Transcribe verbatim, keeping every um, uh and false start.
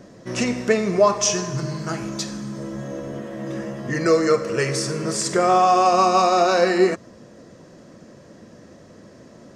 Keeping watch in the night, you know your place in the sky.